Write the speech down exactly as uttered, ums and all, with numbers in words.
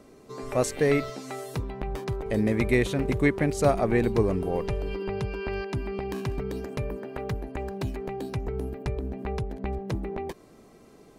first aid, and navigation equipments are available on board.